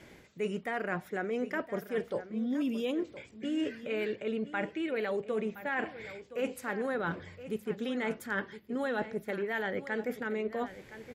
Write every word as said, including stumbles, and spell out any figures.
de guitarra flamenca, por cierto, muy bien, y el, el impartir o el autorizar esta nueva disciplina, esta nueva especialidad, la de cante flamenco,